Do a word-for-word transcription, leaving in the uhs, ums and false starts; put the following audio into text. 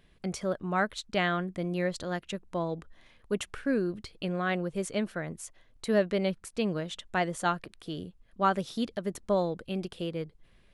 until it marked down the nearest electric bulb, which proved, in line with his inference, to have been extinguished by the socket key, while the heat of its bulb indicated